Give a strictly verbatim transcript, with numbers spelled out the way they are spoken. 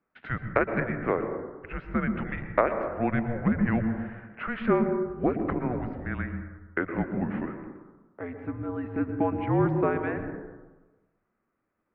To at any time, just send it to me at Rendezvous Radio. Trisha, what's going on with Millie and her boyfriend? Alright, so Millie says bonjour, Simon.